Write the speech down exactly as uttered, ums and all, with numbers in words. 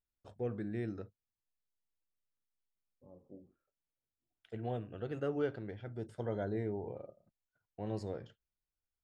اخبار بالليل ده. معرفوش. المهم الراجل ده ابويا كان بيحب يتفرج عليه و... وانا صغير.